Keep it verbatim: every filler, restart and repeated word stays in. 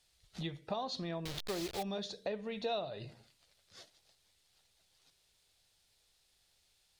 You've passed me on the street almost every day.